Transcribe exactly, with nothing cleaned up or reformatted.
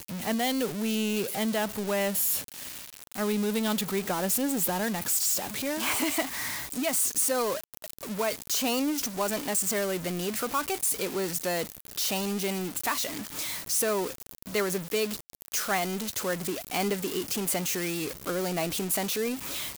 And then we end up with, are we moving on to Greek goddesses? Is that our next step here? Yes. So what changed wasn't necessarily the need for pockets. It was the change in fashion. So there was a big trend toward the end of the eighteenth century, early nineteenth century,